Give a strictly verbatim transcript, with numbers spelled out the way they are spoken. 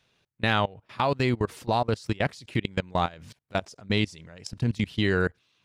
Now, how they were flawlessly executing them live, that's amazing, right? Sometimes you hear